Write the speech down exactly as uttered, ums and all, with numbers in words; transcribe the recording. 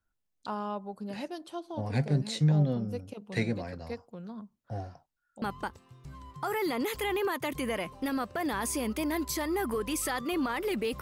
아, 뭐 그냥 해변 쳐서 어, 그렇게 해변 해, 어, 치면은 검색해 보는 되게 게 많이 나와. 좋겠구나. 어. 어. ಅಪ್ಪ ಅವರೆಲ್ಲ ನನ್ನ ಹತ್ರನೇ ಮಾತಾಡ್ತಿದ್ದಾರೆ. ನಮ್ಮಪ್ಪನ ಆಸೆ ಅಂತೆ ನಾನು ಚೆನ್ನಾಗಿ ಓದಿ ಸಾಧನೆ ಮಾಡ್ಲೇಬೇಕು.